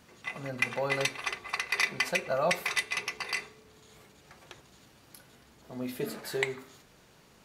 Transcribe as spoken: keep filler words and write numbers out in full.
on the end of the boilie. We take that off and we fit it to